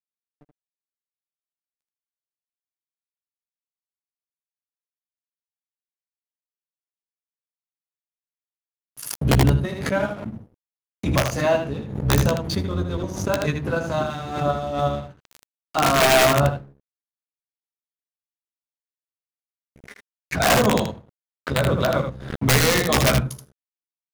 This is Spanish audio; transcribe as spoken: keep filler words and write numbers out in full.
Biblioteca y paseate, ves a un chico que te gusta, entras a... a... Claro, claro, claro. Ve, o sea,